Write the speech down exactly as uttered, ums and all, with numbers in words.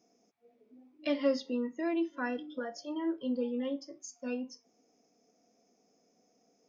It has been certified platinum in the United States.